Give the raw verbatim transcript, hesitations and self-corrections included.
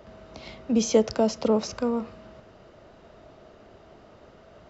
беседка островского